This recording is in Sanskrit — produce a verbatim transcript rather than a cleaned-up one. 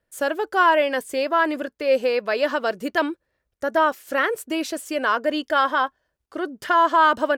सर्वकारेण सेवानिवृत्तेः वयः वर्धितं तदा फ्रान्स् देशस्य नागरिकाः क्रुद्धाः अभवन्।